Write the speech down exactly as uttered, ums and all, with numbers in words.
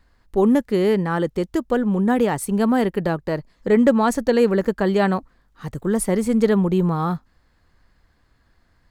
பொண்ணுக்கு நாலு தெத்துப் பல் முன்னாடி அசிங்கமா இருக்கு டாக்டர். ரெண்டு மாசத்துல இவளுக்கு கல்யாணம். அதுக்குள்ள சரி செஞ்சிட முடியுமா?